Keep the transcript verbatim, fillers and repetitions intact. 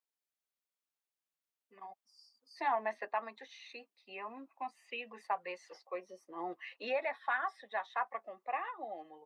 Nossa senhora, mas você tá muito chique, eu não consigo saber essas coisas não. E ele é fácil de achar para comprar, Rômulo?